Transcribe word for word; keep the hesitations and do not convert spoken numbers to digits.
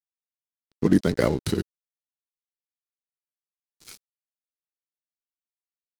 What do you think I would pick?